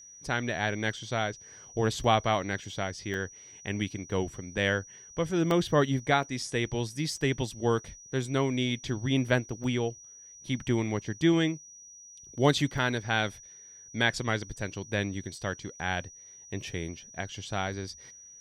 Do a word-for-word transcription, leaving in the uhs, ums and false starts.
time to add an exercise or to swap out an exercise here, and we can go from there. But for the most part, you've got these staples. These staples work. There's no need to reinvent the wheel. Keep doing what you're doing. Once you kind of have maximized the potential, then you can start to add and change exercises.